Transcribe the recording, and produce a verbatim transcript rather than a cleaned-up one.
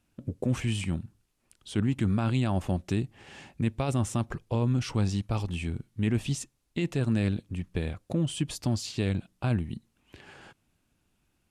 ou confusion. Celui que Marie a enfanté n'est pas un simple homme choisi par Dieu, mais le Fils éternel du Père, consubstantiel à lui.